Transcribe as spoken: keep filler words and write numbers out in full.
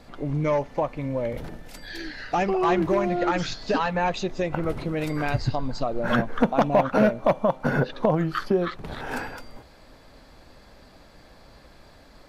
No fucking way. I'm oh I'm going gosh. to I'm st I'm actually thinking about committing mass homicide right now. I'm not okay. Holy shit.